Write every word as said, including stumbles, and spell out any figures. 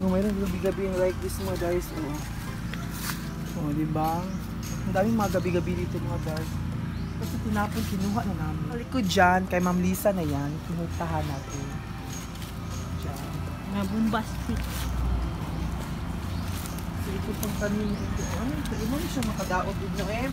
Mayroon gabi-gabi yung like this mga guys. Oh, oh diba? Ang daming mga gabi-gabi dito mga guys. Kasi tinapon, kinuha na namin. Malikod dyan, kay Ma'am Lisa na yan. Pinuntahan natin. Dyan. Na bombastic. So ito pang tanin dito. Ano ito? Ano siya makadaot dito eh?